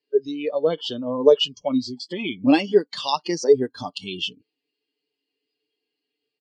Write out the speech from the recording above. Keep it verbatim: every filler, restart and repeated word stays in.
the election, or election twenty sixteen. When I hear caucus, I hear Caucasian.